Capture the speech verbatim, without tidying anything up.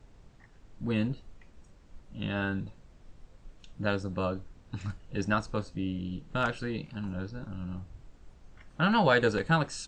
wind, and that is a bug. It's not supposed to be. Well, actually, I don't know. Is it? I don't know. I don't know why it does it. It kind of like